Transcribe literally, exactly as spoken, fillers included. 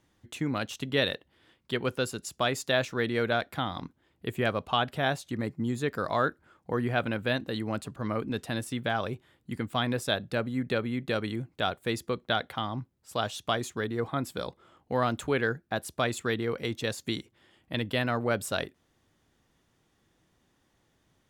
too much to get it. Get with us at spice dash radio dot com. If you have a podcast, you make music or art, or you have an event that you want to promote in the Tennessee Valley, you can find us at w w w dot facebook dot com slash spice radio huntsville or on Twitter at spice radio h s v. And again, our website,